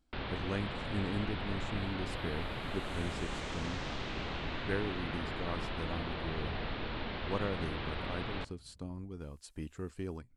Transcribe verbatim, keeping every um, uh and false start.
At length, in indignation and despair, the place exclaimed, "Verily these gods that I adore, what are they but idols of stone without speech or feeling?"